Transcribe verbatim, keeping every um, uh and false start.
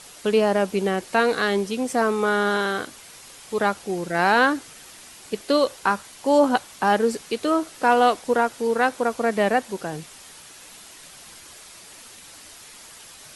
pelihara binatang, anjing sama kura-kura, itu aku ha- harus itu kalau kura-kura, kura-kura darat bukan?